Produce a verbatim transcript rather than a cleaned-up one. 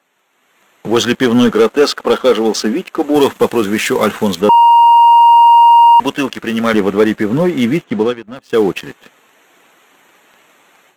Возле пивной «Гротеск» прохаживался Витька Буров по прозвищу Альфонс Д. Бутылки принимали во дворе пивной, и Витьке была видна вся очередь.